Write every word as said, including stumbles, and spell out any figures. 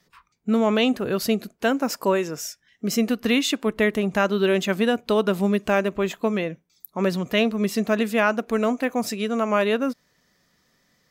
No momento, eu sinto tantas coisas. Me sinto triste por ter tentado durante a vida toda vomitar depois de comer. Ao mesmo tempo, me sinto aliviada por não ter conseguido na maioria das...